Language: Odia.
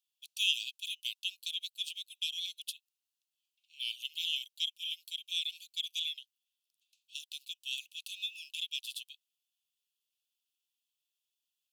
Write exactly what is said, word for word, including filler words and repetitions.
ମୋତେ ଏହା ପରେ ବ୍ୟାଟିଂ କରିବାକୁ ଯିବାକୁ ଡର ଲାଗୁଛି। ମାଲିଙ୍ଗା ୟର୍କର ବୋଲିଂ କରିବା ଆରମ୍ଭ କରିଦେଲେଣି ଆଉ ତାଙ୍କ ବଲ୍ ବୋଧେ ମୋ ମୁଣ୍ଡରେ ବାଜିଯିବ।